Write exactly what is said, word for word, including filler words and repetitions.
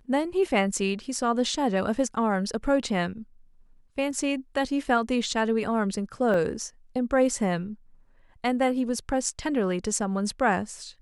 Then he fancied he saw the shadow of his arms approach him, fancied that he felt these shadowy arms enclose, embrace him, and that he was pressed tenderly to someone's breast.